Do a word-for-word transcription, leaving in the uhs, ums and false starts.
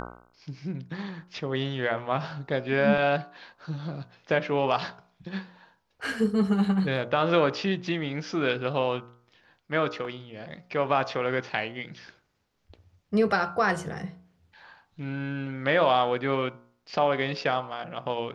求姻缘吗？感觉再说吧。对，当时我去鸡鸣寺的时候没有求姻缘，给我爸求了个财运。你又把它挂起来。嗯，没有啊，我就烧了根香嘛，然后